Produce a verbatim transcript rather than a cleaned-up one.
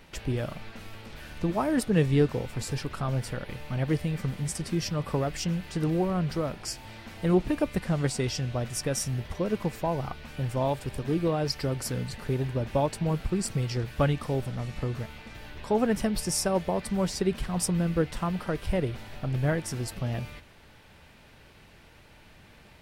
H B O. The Wire's been a vehicle for social commentary on everything from institutional corruption to the war on drugs, and we'll pick up the conversation by discussing the political fallout involved with the legalized drug zones created by Baltimore Police Major Bunny Colvin on the program. Colvin attempts to sell Baltimore City Council member Tom Carcetti on the merits of his plan,